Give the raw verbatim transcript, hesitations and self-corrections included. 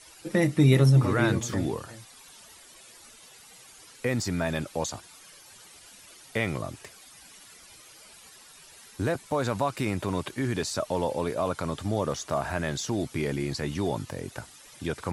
Me despidieron de Grand Tour. Ensimmäinen osa. Englanti. Leppoisa vakiintunut yhdessäolo oli alkanut muodostaa hänen suupieliinsä juonteita, jotka